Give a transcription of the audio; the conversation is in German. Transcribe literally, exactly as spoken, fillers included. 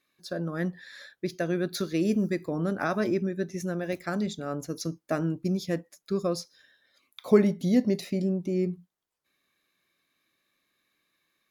zweitausendneun habe ich darüber zu reden begonnen, aber eben über diesen amerikanischen Ansatz. Und dann bin ich halt durchaus kollidiert mit vielen, die